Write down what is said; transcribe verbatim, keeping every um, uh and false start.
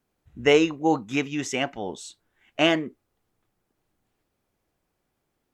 They will give you samples. And